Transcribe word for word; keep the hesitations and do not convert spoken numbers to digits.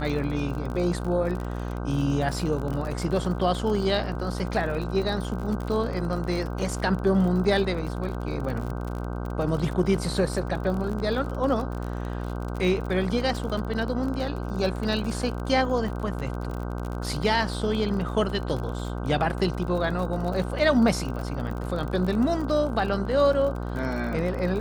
Major League Baseball y ha sido como exitoso en toda su vida. Entonces, claro, él llega en su punto en donde es campeón mundial de béisbol, que bueno, podemos discutir si eso es ser campeón mundial o no, eh, pero él llega a su campeonato mundial y al final dice, ¿qué hago después de esto? Si ya soy el mejor de todos. Y aparte el tipo ganó como... Era un Messi, básicamente. Fue campeón del mundo, Balón de Oro, ah. en, el, en el